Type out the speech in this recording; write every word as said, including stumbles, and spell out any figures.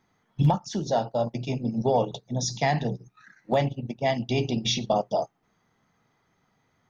Matsuzaka became involved in a scandal when he began dating Shibata.